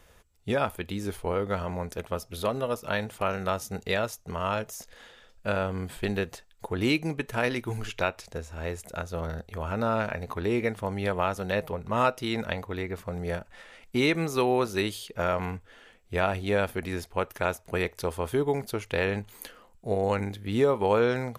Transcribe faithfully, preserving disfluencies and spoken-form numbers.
Ja, für diese Folge haben wir uns etwas Besonderes einfallen lassen. Erstmals ähm, findet Kollegenbeteiligung statt. Das heißt also, Johanna, eine Kollegin von mir, war so nett und Martin, ein Kollege von mir, ebenso sich ähm, ja hier für dieses Podcast-Projekt zur Verfügung zu stellen. Und wir wollen